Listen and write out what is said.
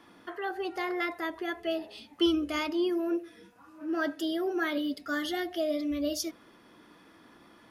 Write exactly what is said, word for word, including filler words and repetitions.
Ha aprofitat la tàpia per pintar-hi un motiu marí, cosa que desmereix el